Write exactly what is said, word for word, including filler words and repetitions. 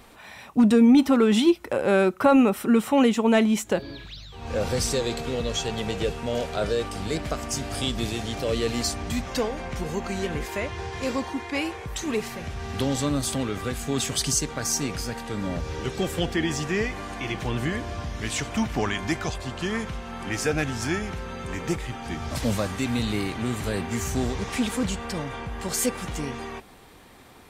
ou de mythologie, euh, comme le font les journalistes. Restez avec nous, on enchaîne immédiatement avec les partis pris des éditorialistes. Du temps pour recueillir les faits et recouper tous les faits. Dans un instant, le vrai-faux sur ce qui s'est passé exactement. De confronter les idées et les points de vue, mais surtout pour les décortiquer, les analyser, les décrypter. On va démêler le vrai du faux. Et puis il faut du temps pour s'écouter.